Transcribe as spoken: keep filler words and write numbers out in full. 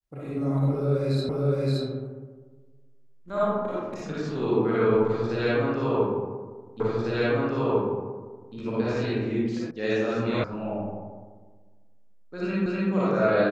Porque no me acuerdo de eso, acuerdo de eso. No, eso estuvo, pero pues o sea, ya cuando, pues o sea, ya cuando y comienza a salir clips, ya estás muy como, pues no, pues no importa,